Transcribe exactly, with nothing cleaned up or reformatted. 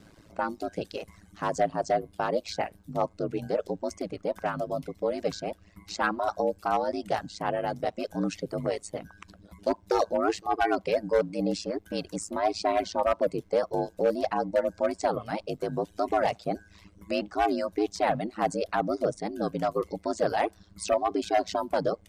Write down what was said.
প্রান্ত থেকে হাজার হাজার বারেকসার ভক্তবৃন্দের উপস্থিতিতে প্রাণবন্ত পরিবেশে শামা ও কাওয়ালি গান সারা রাত ব্যাপী অনুষ্ঠিত হয়েছে। উক্ত উরুস মোবারকে গদ্দিনীশীল পীর ইসমাইল শাহের সভাপতিত্বে ও অলি আকবরের পরিচালনায় এতে বক্তব্য রাখেন বিটঘর ইউপির চেয়ারম্যান হাজী আবুল হোসেন, নবীনগর উপজেলার শ্রম বিষয়ক সম্পাদক